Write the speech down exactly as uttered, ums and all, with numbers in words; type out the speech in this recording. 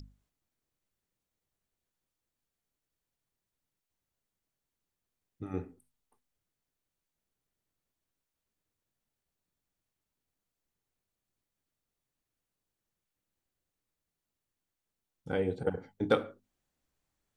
مم. ايوه تمام. انت